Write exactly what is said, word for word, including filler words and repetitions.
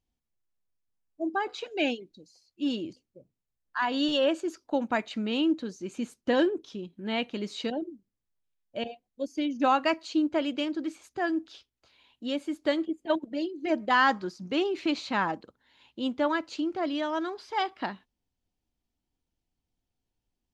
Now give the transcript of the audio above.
Compartimentos, isso. Aí esses compartimentos, esses tanque, né, que eles chamam, é, você joga a tinta ali dentro desses tanques. E esses tanques são bem vedados, bem fechado. Então a tinta ali ela não seca.